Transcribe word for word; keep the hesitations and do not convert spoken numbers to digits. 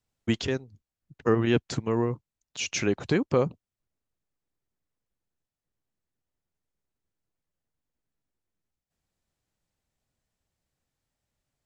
Weekend, Hurry Up Tomorrow. Tu, tu l'as écouté ou pas?